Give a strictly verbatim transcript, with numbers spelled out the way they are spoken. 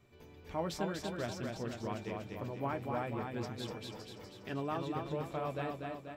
PowerCenter Express imports raw data from a wide variety of business sources and allows you to profile that